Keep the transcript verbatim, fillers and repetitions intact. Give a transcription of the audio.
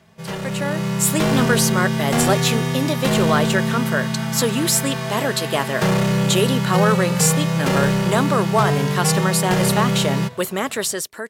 Temperature? Sleep Number smart beds let you individualize your comfort, so you sleep better together. J D Power ranks Sleep Number number one in customer satisfaction with mattresses purchased